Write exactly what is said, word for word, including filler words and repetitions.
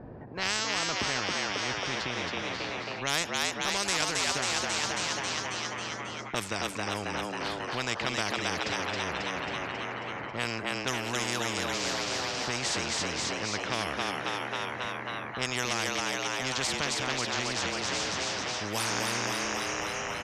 Now I'm a parent with two teenagers. Right? Right? I'm on the other side of that moment when they come back back to and and the real faces in the car. And you're like, you just spent time with Jesus. Wow.